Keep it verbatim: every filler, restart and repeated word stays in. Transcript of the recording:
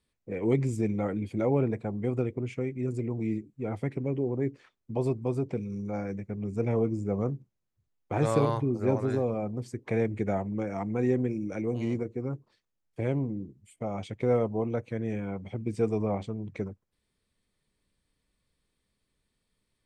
آه، ويجز اللي اللي في الاول اللي كان بيفضل كل شويه ينزل لهم ي- يعني فاكر برضه اغنيه باظت باظت ال- اللي كان منزلها ويجز زمان. بحس اه برضه زياد الاغنيه. زازا نفس الكلام كده، عم- عمال يعمل الوان مم. جديده كده، فاهم؟ فعشان كده بقول لك يعني بحب زياد زازا عشان كده.